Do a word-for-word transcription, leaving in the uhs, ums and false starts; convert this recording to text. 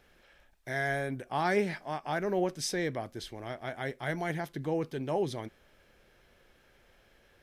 And I I don't know what to say about this one. I I, I might have to go with the nose on